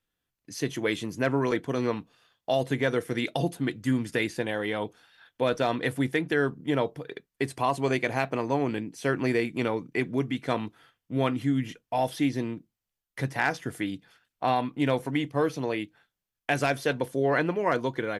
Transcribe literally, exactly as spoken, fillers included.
situations, never really putting them all together for the ultimate doomsday scenario. But um, if we think they're, you know, it's possible they could happen alone, and certainly they, you know, it would become one huge off-season catastrophe. Um, you know, for me personally, as I've said before, and the more I look at it, I